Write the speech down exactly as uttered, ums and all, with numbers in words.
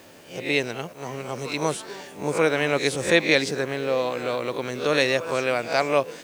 pidiendo, ¿no? Nos, nos metimos muy fuerte también en lo que es OFEPI, Alicia también lo, lo, lo comentó, la idea es poder levantarlo